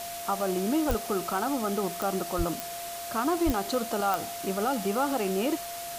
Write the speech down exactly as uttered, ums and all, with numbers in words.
அவள் இமைகளுக்குள் கனவு வந்து உட்கார்ந்து கொள்ளும். கனவின் அச்சுறுத்தலால் இவளால் திவாகரை நேர்